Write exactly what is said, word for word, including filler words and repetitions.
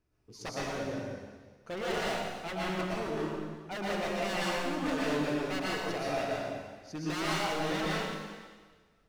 sa kanya. Kaya ang mga tao ay malaki ang tulad ng takot sa Sila ay